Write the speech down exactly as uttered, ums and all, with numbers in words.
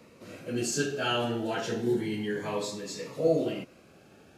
and they sit down and watch a movie in your house and they say, holy,